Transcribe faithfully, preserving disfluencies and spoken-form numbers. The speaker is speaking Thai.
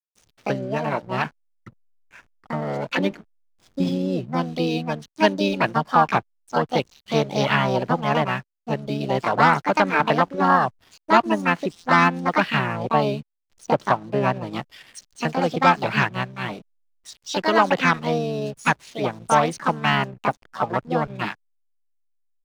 เออ อะไรแบบเนี้ย เออ อันนี้ ดี เงินดี เงิน เงินดีเหมือนพอ ๆ กับพรอเจกต์เทรนเอไอ อะไรพวกเนี้ยเลยนะ เงินดีเลย แต่ว่าก็จะมาเป็นรอบ ๆ รอบหนึ่งมา สิบ วัน แล้วก็หายไปเกือบ สอง เดือน อย่างเงี้ย ฉันก็เลยคิดว่าเดี๋ยวหางานใหม่ ฉันก็ลองไปทำไอ้อัดเสียง voice command กับของรถยนต์น่ะ